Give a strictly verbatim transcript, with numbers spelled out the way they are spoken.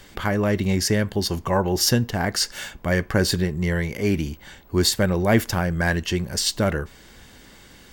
highlighting examples of garbled syntax by a president nearing eighty, who has spent a lifetime managing a stutter.